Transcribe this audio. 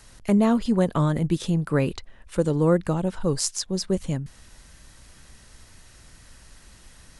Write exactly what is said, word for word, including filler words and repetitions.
And now he went on and became great, for the Lord God of hosts was with him.